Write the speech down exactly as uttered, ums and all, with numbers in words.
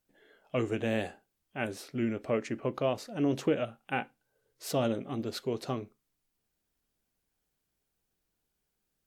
over there as Lunar Poetry Podcast, and on Twitter at silent underscore tongue.